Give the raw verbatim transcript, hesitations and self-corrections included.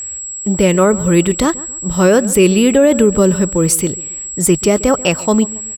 ডেনৰ ভৰি দুটা ভয়ত জেলিৰ দৰে দুৰ্বল হৈ পৰিছিল যেতিয়া তেওঁ এশ মিটাৰ